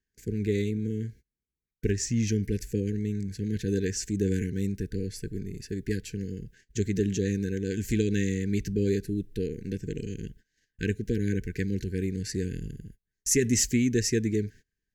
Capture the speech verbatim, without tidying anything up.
platform game, precision platforming, insomma c'è delle sfide veramente toste, quindi se vi piacciono giochi del genere, il filone Meat Boy e tutto, andatevelo a, a recuperare perché è molto carino sia, sia di sfide sia di game.